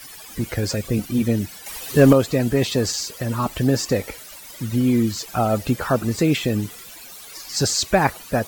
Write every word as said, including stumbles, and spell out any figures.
because I think even the most ambitious and optimistic views of decarbonization suspect that